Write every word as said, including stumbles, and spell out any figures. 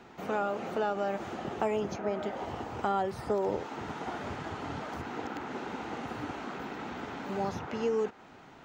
flower arrangement also most beautiful.